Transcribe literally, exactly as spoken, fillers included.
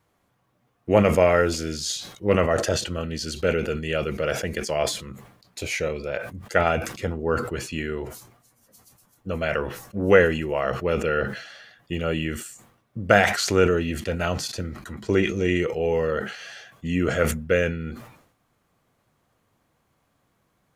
one of ours is one of our testimonies is better than the other, but I think it's awesome to show that God can work with you no matter where you are, whether, you know, you've backslid or you've denounced him completely, or you have been